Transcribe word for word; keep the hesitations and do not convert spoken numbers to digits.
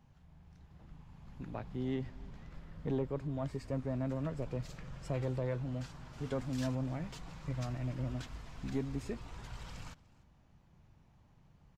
বাকী বেলেগত সোমোৱা চিষ্টেমটো এনেধৰণৰ যাতে চাইকেল টাইকেলসমূহ ভিতৰত সোমোৱাব নোৱাৰে সেইকাৰণে এনেধৰণৰ গেট দিছে